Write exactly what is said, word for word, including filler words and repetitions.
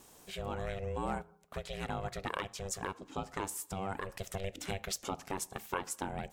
If you want to learn more, quickly head over to the iTunes or Apple Podcast store and give the Libertakers podcast a five-star rating.